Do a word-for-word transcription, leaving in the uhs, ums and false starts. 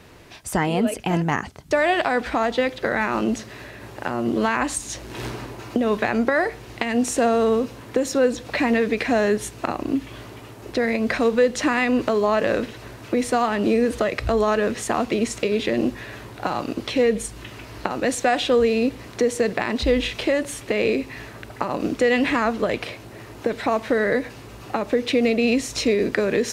science, like and math. Started our project around um, last November, and so this was kind of because um, during COVID time, a lot of, we saw on news like a lot of Southeast Asian um, kids, um, especially disadvantaged kids, they um, didn't have like the proper opportunities to go to school.